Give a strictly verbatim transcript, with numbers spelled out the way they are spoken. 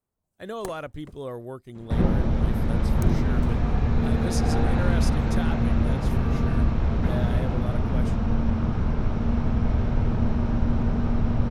I know a lot of people are working later in life, that's for sure, but uh, this is an interesting topic, that's for sure. Uh, I have a lot of questions.